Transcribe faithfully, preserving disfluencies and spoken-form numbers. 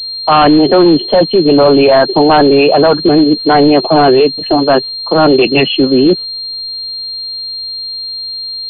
啊，你说你在这个老里啊，从那里啊，老们那年可能来，上个可能来来收费。